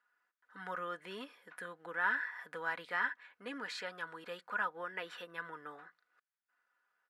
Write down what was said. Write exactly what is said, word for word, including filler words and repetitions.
Mũrũthi, thungura, thwariga nĩ imwe cia nyamũ iria ikoragwo na ihenya mũno.